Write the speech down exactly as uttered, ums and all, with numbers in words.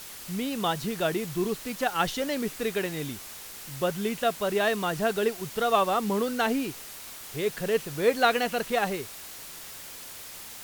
मी माझी गाडी दुरुस्तीच्या आशेने मिस्त्रीकडे नेली, बदलीचा पर्याय माझ्या गळी उतरवावा म्हणून नाही. हे खरेच वेड लागण्यासारखे आहे.